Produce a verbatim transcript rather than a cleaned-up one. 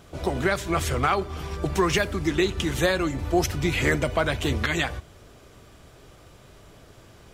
O Congresso Nacional, o projeto de lei que zera o imposto de renda para quem ganha